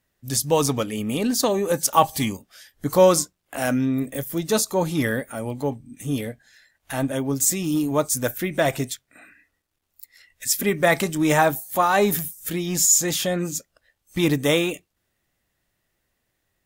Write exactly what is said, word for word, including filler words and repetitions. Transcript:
disposable email. So it's up to you, because um, if we just go here, I will go here and I will see what's the free package. It's free package. We have five free sessions per day.